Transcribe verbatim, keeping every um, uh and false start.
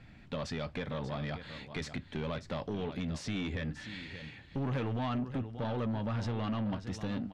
asiaa kerrallaan ja keskittyy ja laittaa all in siihen. Urheilu vaan tuppaa olemaan vähän sellainen ammattisten